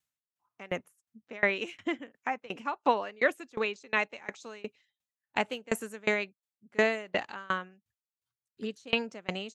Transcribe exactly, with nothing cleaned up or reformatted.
and it's very, I think, helpful in your situation. I think actually, I think this is a very good um, I Ching divination